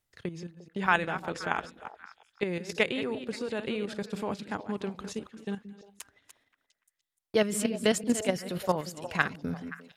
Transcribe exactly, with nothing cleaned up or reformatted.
krise. De har det i hvert fald svært. Øh, skal E U, betyder det, at E U skal stå forrest i kampen mod demokrati, Christina? Jeg vil sige, at Vesten skal stå forrest i kampen.